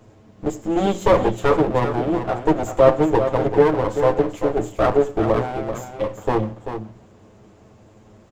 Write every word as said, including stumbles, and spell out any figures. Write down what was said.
Mister Lee shot the trophy Mommy after discovering the telegram was sorting through his father's belongings at home.